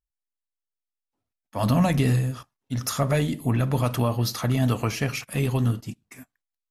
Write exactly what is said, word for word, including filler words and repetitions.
Pendant la guerre, il travaille au laboratoire australien de recherche aéronautique.